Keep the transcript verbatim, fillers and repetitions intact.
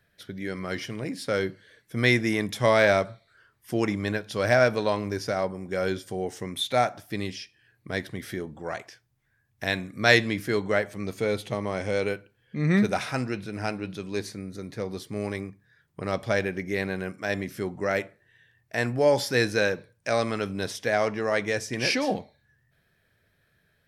with you emotionally. So for me, the entire forty minutes or however long this album goes for, from start to finish, makes me feel great, and made me feel great from the first time I heard it mm-hmm. to the hundreds and hundreds of listens until this morning when I played it again, and it made me feel great. And whilst there's a element of nostalgia, I guess, in it. Sure.